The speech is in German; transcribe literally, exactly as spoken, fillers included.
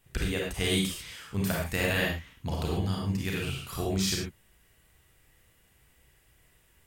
prägt haben und wegen dieser Madonna und ihrer komischen